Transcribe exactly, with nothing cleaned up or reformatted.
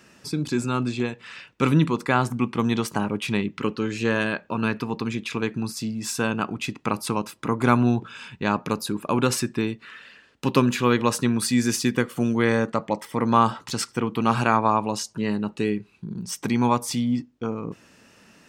Musím přiznat, že první podcast byl pro mě dost náročný, protože ono je to o tom, že člověk musí se naučit pracovat v programu, já pracuji v Audacity, potom člověk vlastně musí zjistit, jak funguje ta platforma, přes kterou to nahrává vlastně na ty streamovací uh,